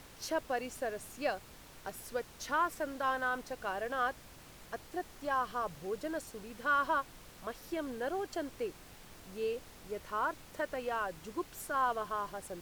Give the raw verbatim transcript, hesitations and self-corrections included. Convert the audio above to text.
च परिसरस्य अस्वच्छासन्दानां च कारणात् अत्रत्याः भोजनसुविधाः मह्यं न रोचन्ते, ये यथार्थतया जुगुप्सावहाः सन्ति।